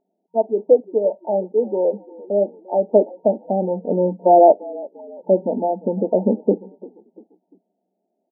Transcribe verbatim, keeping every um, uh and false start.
have your picture on Google, and I put Trent Campbell, and then brought up President Monson, because I think it's